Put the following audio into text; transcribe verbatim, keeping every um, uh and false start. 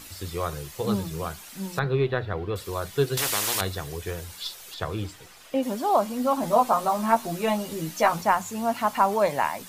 十几万而已，或二十几万，嗯嗯、三个月加起来五六十万，对这些房东来讲，我觉得小意思。欸，可是我听说很多房东他不愿意降价，是因为他怕未来